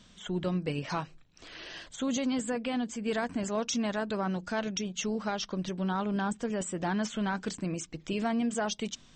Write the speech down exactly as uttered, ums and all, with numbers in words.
sudom be i ha. Suđenje za genocid i ratne zločine Radovanu Karadžiću u Haškom tribunalu nastavlja se danas u nakrsnim ispitivanjem. Zaštićen